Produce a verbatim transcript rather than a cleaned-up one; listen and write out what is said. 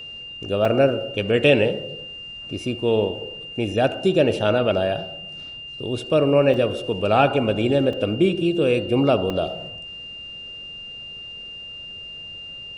governor के बेटे ने किसी को अपनी ज़्यादती का निशाना बनाया तो उस पर उन्होंने जब उसको बुला के मदीने में तंबीह की तो एक जुमला बोला